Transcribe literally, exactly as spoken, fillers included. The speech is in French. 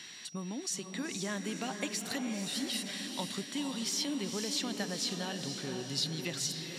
Ce moment, c'est qu'il y a un débat extrêmement vif entre théoriciens des relations internationales, donc euh, des universités